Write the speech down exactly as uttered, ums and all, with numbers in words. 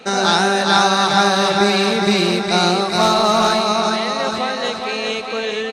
على حبيبك